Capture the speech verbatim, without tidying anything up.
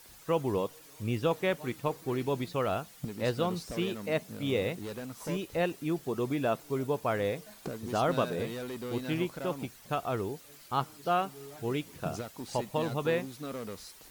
ক্ষেত্ৰবোৰত নিজকে পৃথক কৰিব বিচৰা এজন চি এফ পিয়ে চি এল ইউ পদবী লাভ কৰিব পাৰে, যাৰ বাবে অতিৰিক্ত শিক্ষা আৰু আঠটা পৰীক্ষা সফলভাৱে